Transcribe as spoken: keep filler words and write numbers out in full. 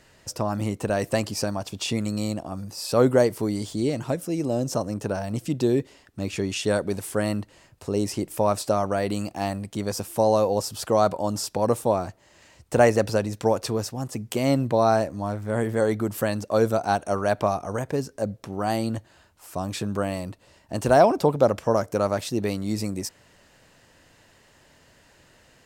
time here today. Thank you so much for tuning in. I'm so grateful you're here, and hopefully you learned something today. And if you do, make sure you share it with a friend. Please hit five-star rating and give us a follow or subscribe on Spotify. Today's episode is brought to us once again by my very, very good friends over at Arepa. Arepa's a brain function brand. And today I want to talk about a product that I've actually been using this